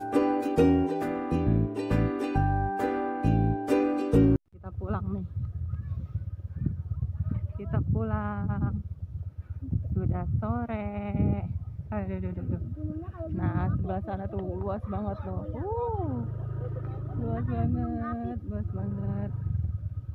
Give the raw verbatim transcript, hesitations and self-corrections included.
Kita pulang nih. Kita pulang. Sudah sore. Aduh, aduh, aduh. Nah, sebelah sana tuh luas banget loh. Uh, luas banget, luas banget.